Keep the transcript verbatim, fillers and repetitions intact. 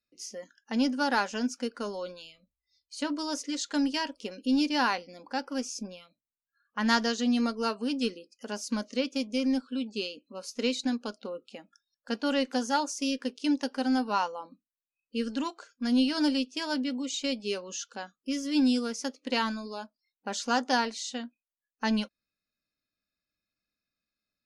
а не двора женской колонии. Все было слишком ярким и нереальным, как во сне. Она даже не могла выделить, рассмотреть отдельных людей во встречном потоке, который казался ей каким-то карнавалом. И вдруг на нее налетела бегущая девушка, извинилась, отпрянула, пошла дальше. Они